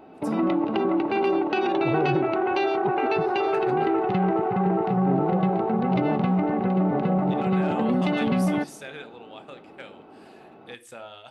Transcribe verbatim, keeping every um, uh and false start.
I don't know. You said it a little while ago. It's uh